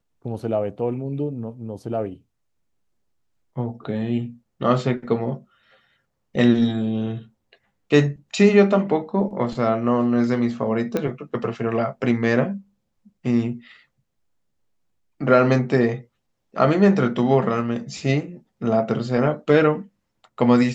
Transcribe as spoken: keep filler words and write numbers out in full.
como se la ve todo el mundo, no, no se la vi. Ok. No sé cómo. El. Que sí, yo tampoco. O sea, no, no es de mis favoritas. Yo creo que prefiero la primera. Y realmente. A mí me entretuvo realmente. Sí, la tercera. Pero, como